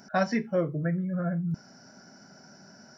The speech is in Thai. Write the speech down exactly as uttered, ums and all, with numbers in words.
ห้าสิบเฮ้ยกูไม่มีเงิน